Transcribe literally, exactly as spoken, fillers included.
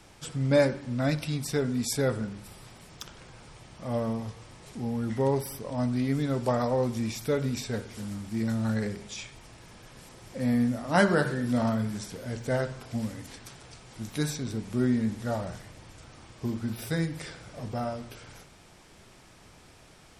Met in nineteen seventy-seven uh, when we were both on the immunobiology study section of the N I H. And I recognized at that point that this is a brilliant guy who could think about